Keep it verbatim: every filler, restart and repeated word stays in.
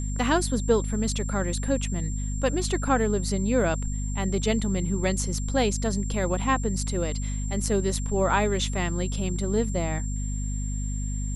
The house was built for Mister Carter's coachman, but Mister Carter lives in Europe, and the gentleman who rents his place doesn't care what happens to it, and so this poor Irish family came to live there.